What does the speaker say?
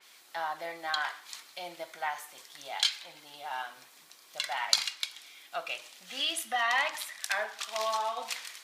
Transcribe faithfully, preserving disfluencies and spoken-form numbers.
Uh, they're not in the plastic yet, in the, um, the bag. Okay, these bags are called